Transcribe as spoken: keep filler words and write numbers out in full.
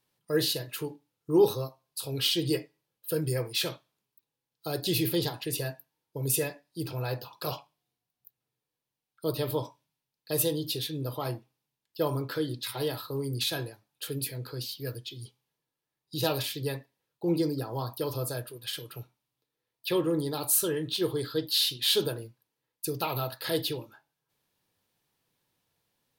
而显出如何从世界分别为圣。啊，继续分享之前，我们先一同来祷告。哦，天父，感谢你启示你的话语，叫我们可以察验何为你善良、纯全、可喜悦的旨意。以下的时间，恭敬的仰望交托在主的手中，求主你那赐人智慧和启示的灵，就大大的开启我们，